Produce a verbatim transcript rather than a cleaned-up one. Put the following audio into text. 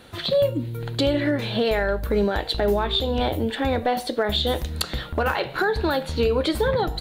She did her hair pretty much by washing it and trying her best to brush it. What I personally like to do, which is not a